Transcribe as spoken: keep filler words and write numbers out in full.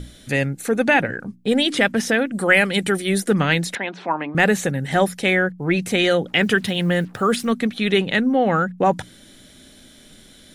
then for the better. In each episode, Graham interviews the minds transforming medicine and healthcare, retail, entertainment, personal computing, and more, while